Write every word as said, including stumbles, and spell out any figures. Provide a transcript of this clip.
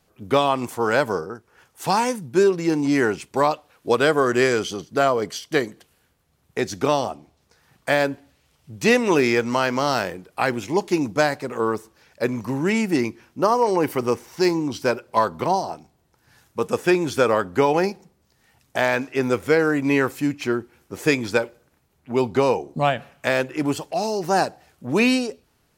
gone forever. Five billion years brought whatever it is that's now extinct. It's gone. And dimly in my mind, I was looking back at Earth and grieving not only for the things that are gone, but the things that are going, and in the very near future, the things that will go. Right. And it was all that. We